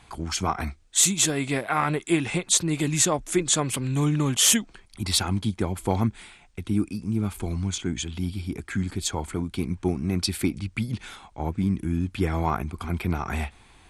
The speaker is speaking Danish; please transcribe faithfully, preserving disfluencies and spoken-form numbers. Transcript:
grusvejen. Sig så ikke, at Arne L. Hansen ikke er lige så opfindsom som nul nul syv. I det samme gik det op for ham, at det jo egentlig var formålsløst at ligge her og kylde kartofler ud gennem bunden af en tilfældig bil oppe i en øde bjergegn på Gran Canaria.